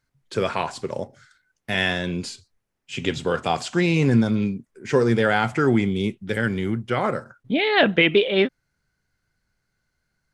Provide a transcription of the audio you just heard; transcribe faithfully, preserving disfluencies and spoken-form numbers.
to the hospital, and she gives birth off screen. And then shortly thereafter, we meet their new daughter. Yeah, baby Ava.